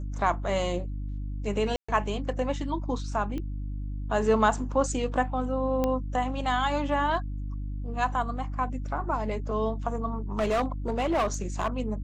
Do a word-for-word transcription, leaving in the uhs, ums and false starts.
É, tentei na acadêmica, ter investido num curso, sabe? Fazer o máximo possível para quando terminar eu já engatar no mercado de trabalho. Eu tô fazendo o melhor, o melhor, assim, sabe?